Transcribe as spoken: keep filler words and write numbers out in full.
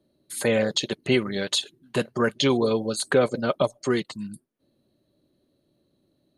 fair to the period that Bradua was governor of Britain.